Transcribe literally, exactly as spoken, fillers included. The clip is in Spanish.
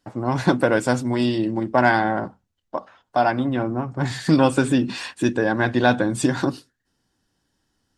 ¿no? Pero esa es muy, muy para, pa- para niños, ¿no? No sé si, si te llame a ti la atención.